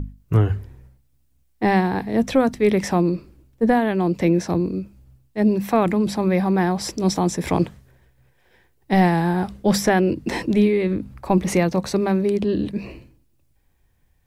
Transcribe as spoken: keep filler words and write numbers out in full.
Nej. Eh, jag tror att vi liksom, det där är någonting som, en fördom som vi har med oss någonstans ifrån. Eh, och sen, det är ju komplicerat också, men vi,